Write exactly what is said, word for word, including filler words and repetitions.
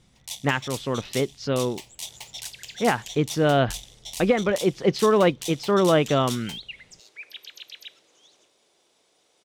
natural sort of fit. So, yeah, it's, uh, again, but it's, it's sort of like, it's sort of like, um,